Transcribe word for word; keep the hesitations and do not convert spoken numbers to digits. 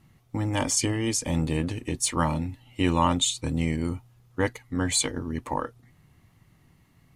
When that series ended its run, he launched the new "Rick Mercer Report".